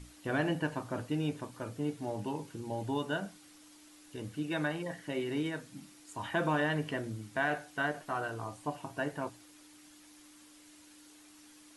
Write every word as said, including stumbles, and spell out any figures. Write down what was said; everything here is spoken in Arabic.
كمان انت فكرتني فكرتني في موضوع في الموضوع ده. كان في جمعية خيرية صاحبها يعني كان بعت بعت على على الصفحة بتاعتها